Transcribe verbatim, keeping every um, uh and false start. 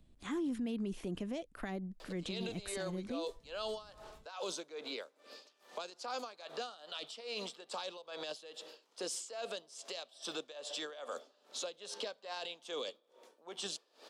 Now you've made me think of it, cried Virginia excitedly. At the end of the year, we go, you know what? That was a good year. By the time I got done, I changed the title of my message to Seven Steps to the Best Year Ever. So I just kept adding to it, which is